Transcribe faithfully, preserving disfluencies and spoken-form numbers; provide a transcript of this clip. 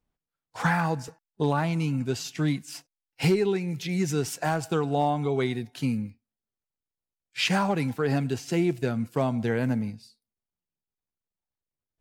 Crowds lining the streets, hailing Jesus as their long-awaited king, shouting for him to save them from their enemies.